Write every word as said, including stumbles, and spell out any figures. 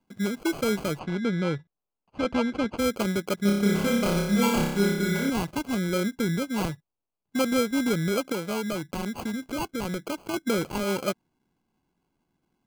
Nếu cứ rơi vào phía đường nổi, hệ thống trò chơi còn được cập nhật trên bản mua từ những nhà phát hành lớn từ nước ngoài. Một điều ưu điểm nữa của Go bảy tám chín Plus là được cấp phép bởi iOS.